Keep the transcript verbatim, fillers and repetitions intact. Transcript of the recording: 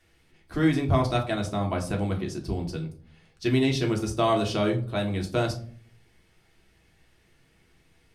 Cruising past Afghanistan by seven wickets at Taunton, Jimmy Neesham was the star of the show, claiming his first